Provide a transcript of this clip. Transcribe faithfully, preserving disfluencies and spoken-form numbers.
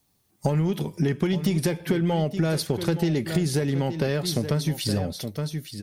En outre, les politiques actuellement en place pour traiter les crises alimentaires sont insuffisantes.